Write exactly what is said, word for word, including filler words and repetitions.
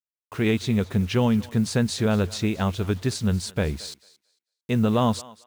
creating a conjoined consensuality out of a dissonant space. In the last